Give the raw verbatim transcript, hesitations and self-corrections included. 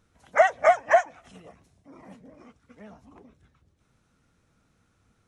Get in. Relax.